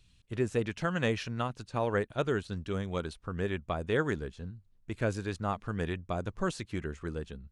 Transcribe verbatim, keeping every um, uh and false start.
It is a determination not to tolerate others in doing what is permitted by their religion, because it is not permitted by the persecutor's religion.